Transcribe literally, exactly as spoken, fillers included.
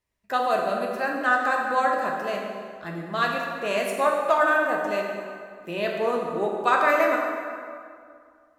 एका वर्गमित्रान नाकांत बोट घातलें आनी मागीर तेंच बोट तोंडार घातलें तें पळोवन ओंकपाक आयलें म्हाका.